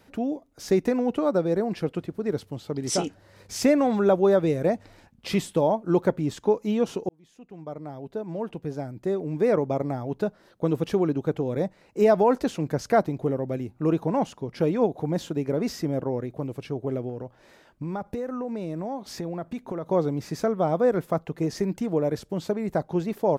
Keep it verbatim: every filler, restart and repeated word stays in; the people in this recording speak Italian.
tu sei tenuto ad avere un certo tipo di responsabilità. Sì. Se non la vuoi avere, ci sto, lo capisco. Io so, ho vissuto un burnout molto pesante, un vero burnout, quando facevo l'educatore, e a volte sono cascato in quella roba lì, lo riconosco. Cioè io ho commesso dei gravissimi errori quando facevo quel lavoro, ma perlomeno se una piccola cosa mi si salvava era il fatto che sentivo la responsabilità così forte